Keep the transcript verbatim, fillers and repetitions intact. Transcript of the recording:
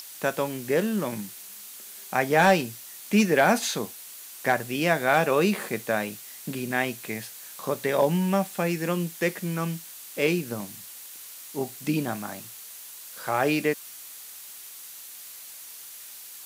τα των γέλλων. Αγιάι, τι δράσω, καρδία γάρ όιχετάι, γυναίκες, χωτεόμμα φαϊδρον τέκνον έιδον. Ουκ δύναμαι, χάιρε